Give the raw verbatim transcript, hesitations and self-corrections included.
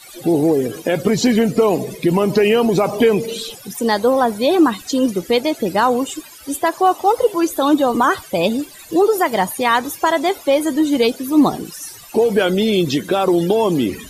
É preciso, então, que mantenhamos atentos. O senador Lazier Martins, do P D T gaúcho, destacou a contribuição de Omar Terry, um dos agraciados para a defesa dos direitos humanos. Coube a mim indicar um nome